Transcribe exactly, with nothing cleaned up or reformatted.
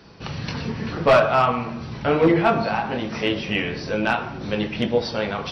But um, and when you have that many page views and that many people spending that much